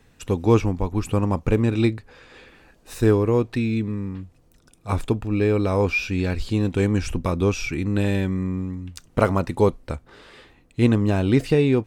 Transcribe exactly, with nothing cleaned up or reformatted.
στον κόσμο που ακούσει το όνομα Premier League. Θεωρώ ότι αυτό που λέει ο λαός, η αρχή είναι το ίμιση του παντός, είναι πραγματικότητα. Είναι μια αλήθεια η